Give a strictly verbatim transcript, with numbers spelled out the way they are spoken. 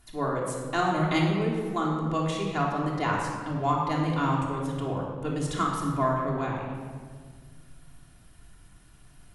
Words. Eleanor angrily flung the book she held on the desk and walked down the aisle towards the door, but Miss Thompson barred her way.